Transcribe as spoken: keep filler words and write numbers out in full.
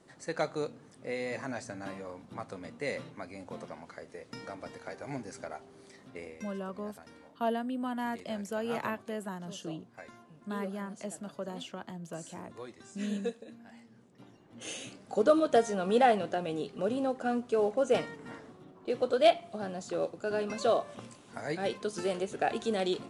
せっかく、えー、話した内容をまとめて、まあ、原稿とかも書いて頑張って書いたもんですから、ملا گفت حالا میماند امضای عقد زناشویی. مریم اسم خودش را امضا کرد. میم. 子どもたちの未来のために森の環境保全ということでお話を伺いましょう。はい、はい、突然ですがいきなり